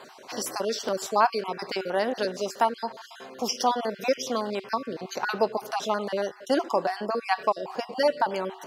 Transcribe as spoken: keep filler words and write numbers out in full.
historyczną sławie nawet tej oręży zostaną puszczone w wieczną niepamięć albo powtarzane tylko będą jako ohydne pamiątki